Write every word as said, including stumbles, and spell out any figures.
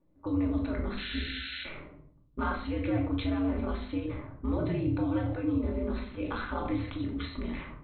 Con motornossi. Má světlé kučeravé vlasy, modrý pohled plný nevinnosti a chlapecký úsměv.